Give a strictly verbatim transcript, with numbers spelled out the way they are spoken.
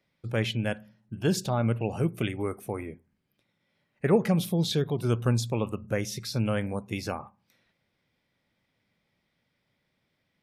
that this time it will hopefully work for you. It all comes full circle to the principle of the basics and knowing what these are.